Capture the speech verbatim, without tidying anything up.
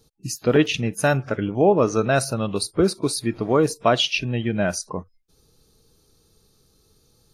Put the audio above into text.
Історичний центр Львова занесено до списку світової спадщини ЮНЕСКО.